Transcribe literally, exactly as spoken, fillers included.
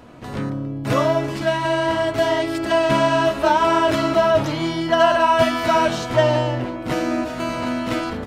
Dunkle Nächte waren immer wieder ein Versteck.